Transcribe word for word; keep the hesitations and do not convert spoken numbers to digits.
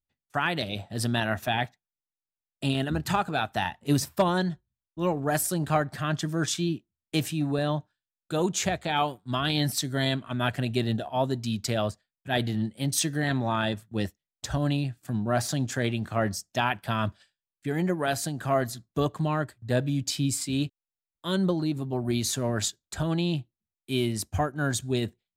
Friday, as a matter of fact. And I'm going to talk about that. It was fun, a little wrestling card controversy, if you will. Go check out my Instagram. I'm not going to get into all the details, but I did an Instagram live with Tony from wrestling trading cards dot com. If you're into wrestling cards, bookmark W T C. Unbelievable resource. Tony is partners with